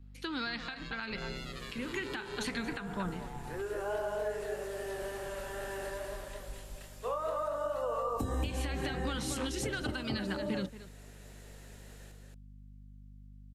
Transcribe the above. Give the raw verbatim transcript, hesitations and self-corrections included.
Esto me va a dejar paralizada. Creo que el ta o sea, creo que tampón, ¿eh? Exacto. Bueno, no sé si lo otro también has dado, pero...